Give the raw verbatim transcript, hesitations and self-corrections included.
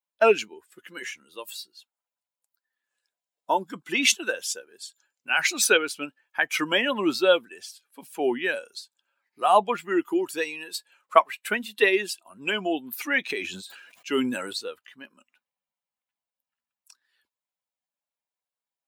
eligible for Commissioners' offices. On completion of their service, national servicemen had to remain on the reserve list for four years, liable to be recalled to their units for up to twenty days on no more than three occasions during their reserve commitment.